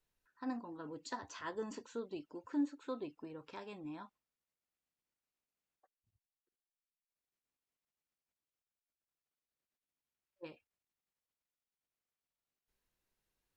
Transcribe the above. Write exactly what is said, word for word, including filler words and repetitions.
하는 건가? 뭐 자, 작은 숙소도 있고 큰 숙소도 있고 이렇게 하겠네요. 네.